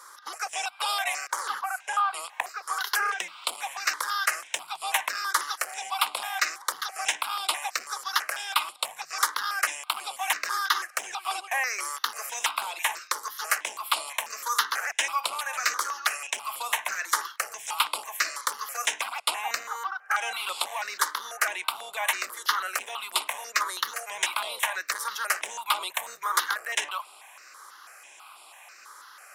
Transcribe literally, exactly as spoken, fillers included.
Tryna diss, I'm tryna prove, mommy, cool, mommy, I did it though.